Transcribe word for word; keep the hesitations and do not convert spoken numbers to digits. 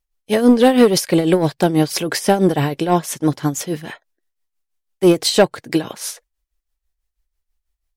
Jag undrar hur det skulle låta om jag slog sönder det här glaset mot hans huvud. Det är ett tjockt glas.